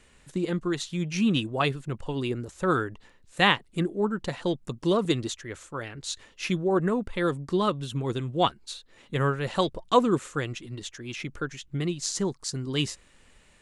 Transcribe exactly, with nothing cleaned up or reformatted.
the Empress Eugenie, wife of Napoleon the Third, that, in order to help the glove industry of France, she wore no pair of gloves more than once. In order to help other French industries, she purchased many silks and laces.